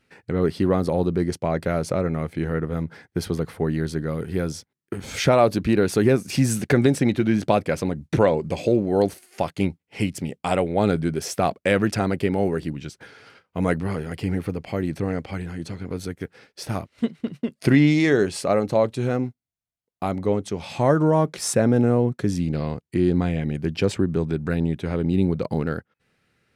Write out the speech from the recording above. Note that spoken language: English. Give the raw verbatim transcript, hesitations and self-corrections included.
He runs all the biggest podcasts. I don't know if you heard of him. This was like four years ago. He has, shout out to Peter. So he has, he's convincing me to do this podcast. I'm like, bro, the whole world fucking hates me. I don't want to do this. Stop. Every time I came over, he would just, I'm like, bro, I came here for the party. You're throwing a party. Now you're talking about, it's like, stop. Three years I don't talk to him. I'm going to Hard Rock Seminole Casino in Miami. They just rebuilt it brand new to have a meeting with the owner.